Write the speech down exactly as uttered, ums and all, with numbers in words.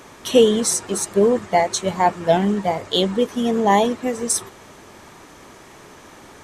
Case, it's good that you have learned that everything in life has its